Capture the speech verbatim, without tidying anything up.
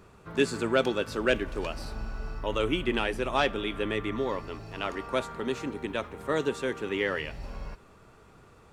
This is a rebel that surrendered to us. Although he denies it, I believe there may be more of them, and I request permission to conduct a further search of the area.